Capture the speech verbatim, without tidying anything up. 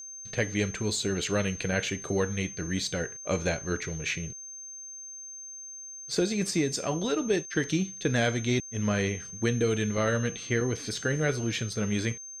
TechVM Tools service running can actually coordinate the restart of that virtual machine. So as you can see, it's a little bit tricky to navigate in my windowed environment here with the screen resolutions that I'm using.